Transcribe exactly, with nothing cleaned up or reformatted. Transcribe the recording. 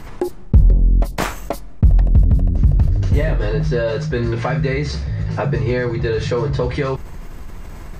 Yeah, man, it's uh, it's been five days. I've been here. We did a show in Tokyo.